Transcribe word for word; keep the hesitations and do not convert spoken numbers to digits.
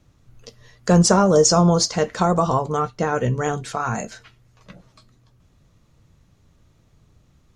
Gonzalez almost had Carbajal knocked out in round five.